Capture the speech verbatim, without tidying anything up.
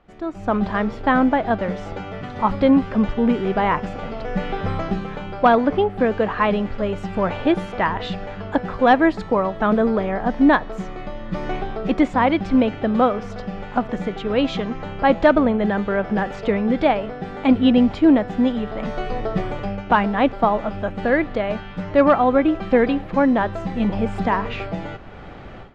Still sometimes found by others, often completely by accident. While looking for a good hiding place for his stash, a clever squirrel found a layer of nuts. It decided to make the most of the situation by doubling the number of nuts during the day and eating two nuts in the evening. By nightfall of the third day, there were already thirty-four nuts in his stash.